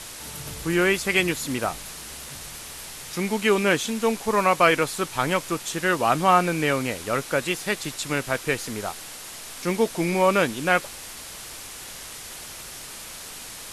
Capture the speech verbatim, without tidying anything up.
부유의 세계뉴스입니다. 중국이 오늘 신종 코로나 바이러스 방역 조치를 완화하는 내용의 열 가지 새 지침을 발표했습니다. 중국 국무원은 이날